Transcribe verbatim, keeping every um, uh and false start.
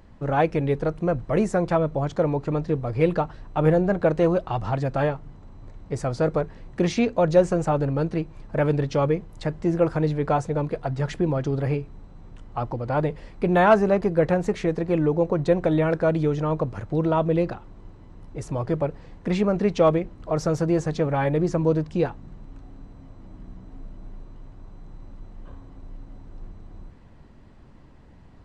राय के नेतृत्व में बड़ी संख्या में पहुंचकर मुख्यमंत्री बघेल का अभिनंदन करते हुए आभार जताया। इस अवसर पर कृषि और जल संसाधन मंत्री रविंद्र चौबे, छत्तीसगढ़ खनिज विकास निगम के अध्यक्ष भी मौजूद रहे। आपको बता दें कि नया जिले के गठन से क्षेत्र के लोगों को जन कल्याणकारी योजनाओं का भरपूर लाभ मिलेगा। इस मौके पर कृषि मंत्री चौबे और संसदीय सचिव राय ने भी संबोधित किया।